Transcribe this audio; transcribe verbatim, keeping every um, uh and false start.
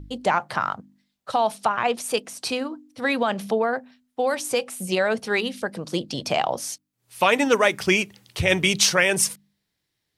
dot com. Call five six two, three one four, four six zero three for complete details. Finding the right cleat can be trans.